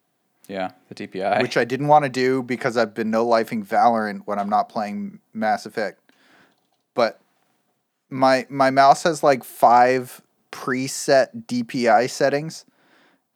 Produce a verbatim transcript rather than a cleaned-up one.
Yeah, the D P I. Which I didn't want to do because I've been no-lifing Valorant when I'm not playing Mass Effect. But my my mouse has like five preset D P I settings.